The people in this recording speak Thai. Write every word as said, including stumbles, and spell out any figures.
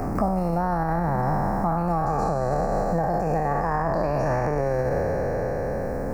ก็มีว่าห้องนอนแล้วก็จินตนาการ